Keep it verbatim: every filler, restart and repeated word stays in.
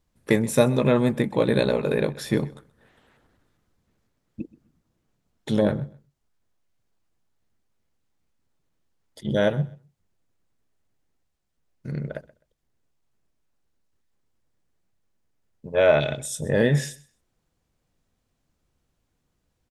pensando realmente cuál era la verdadera opción. Claro, claro. Mm, ya, ¿sabes?